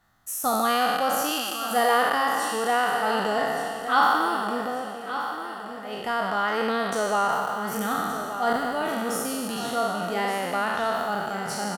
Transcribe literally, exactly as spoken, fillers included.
समयपछि जलाका छोरा हैदर आफ्नो विवाहका बारेमा जवाफ खोज्न अलीगढ मुस्लिम विश्वविद्यालयबाट फर्कन्छन्।